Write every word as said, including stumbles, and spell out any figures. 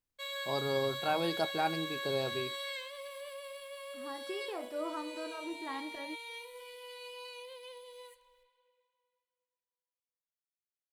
और ट्रैवल का प्लानिंग भी करें अभी। हाँ ठीक है, तो हम दोनों अभी प्लान कर